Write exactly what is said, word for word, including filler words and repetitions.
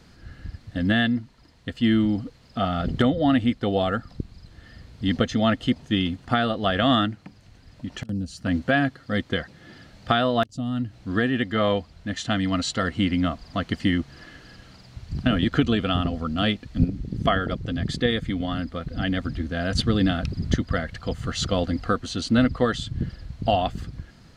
And then if you uh, don't want to heat the water, you, but you want to keep the pilot light on, you turn this thing back right there. Pilot light's on, ready to go next time you want to start heating up. Like if you, I don't know, you could leave it on overnight and fire it up the next day if you wanted, but I never do that. That's really not too practical for scalding purposes. And then of course, off.